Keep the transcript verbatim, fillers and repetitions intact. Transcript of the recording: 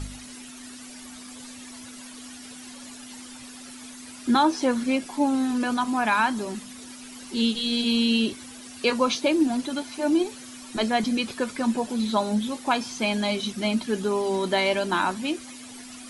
Nossa, eu vi com meu namorado e eu gostei muito do filme, mas eu admito que eu fiquei um pouco zonzo com as cenas dentro do, da aeronave.